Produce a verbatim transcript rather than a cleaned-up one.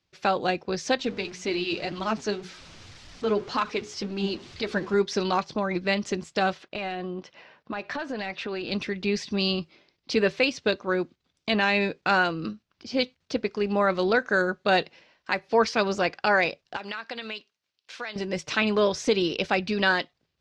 felt like was such a big city and lots of little pockets to meet different groups and lots more events and stuff. And my cousin actually introduced me to the Facebook group, and I um t- typically more of a lurker, but I forced, I was like, all right, I'm not going to make friends in this tiny little city if I do not